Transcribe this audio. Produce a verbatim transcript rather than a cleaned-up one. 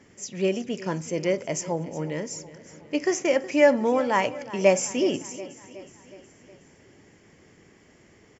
really be considered as homeowners because they appear more like lessees.